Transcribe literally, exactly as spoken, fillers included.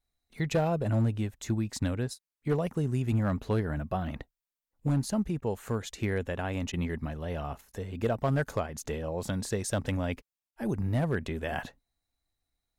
your job and only give two weeks notice, you're likely leaving your employer in a bind. When some people first hear that I engineered my layoff, they get up on their Clydesdales and say something like, "I would never do that."